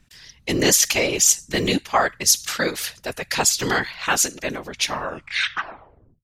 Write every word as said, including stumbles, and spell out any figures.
In this case, the new part is proof that the customer hasn't been overcharged.